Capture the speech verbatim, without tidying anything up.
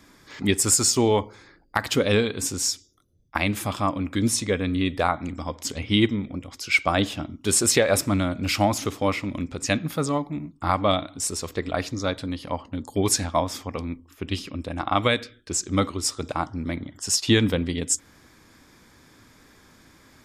Jetzt ist es so, aktuell ist es einfacher und günstiger denn je, Daten überhaupt zu erheben und auch zu speichern. Das ist ja erstmal eine, eine Chance für Forschung und Patientenversorgung, aber es ist auf der gleichen Seite nicht auch eine große Herausforderung für dich und deine Arbeit, dass immer größere Datenmengen existieren, wenn wir jetzt